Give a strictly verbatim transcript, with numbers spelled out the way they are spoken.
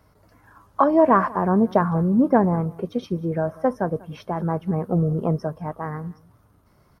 آیا رهبران جهانی می‌دانند که چه چیزی را سه سال پیش در مجمع عمومی امضا کرده‌اند؟